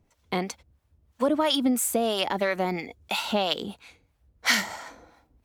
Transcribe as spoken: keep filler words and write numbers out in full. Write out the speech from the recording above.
And what do I even say other than, hey?